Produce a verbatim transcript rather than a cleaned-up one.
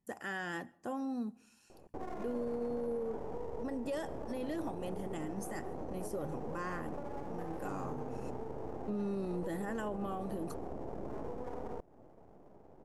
สะอาดต้องดูมันเยอะในเรื่องของ เมนเทนแนนซ์ อะในส่วนของบ้านมันก็อืมแต่ถ้าเรามองถึง